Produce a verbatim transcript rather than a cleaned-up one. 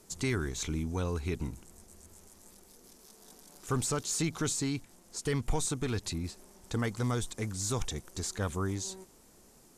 mysteriously well hidden. From such secrecy stem possibilities to make the most exotic discoveries.